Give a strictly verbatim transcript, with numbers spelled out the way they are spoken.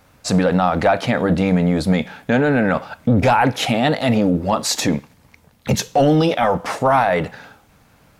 To be like, nah, God can't redeem and use me. No, no, no, no. God can and he wants to. It's only our pride